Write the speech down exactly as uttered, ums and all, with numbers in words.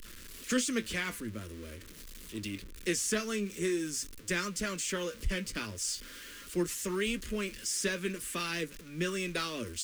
Christian McCaffrey, by the way, indeed, is selling his downtown Charlotte penthouse for three point seven five million dollars.